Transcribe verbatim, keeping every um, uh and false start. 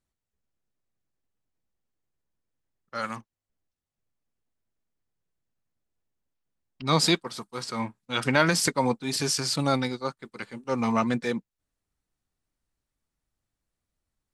Claro. No, sí, por supuesto. Al final, este, como tú dices, es una anécdota que, por ejemplo, normalmente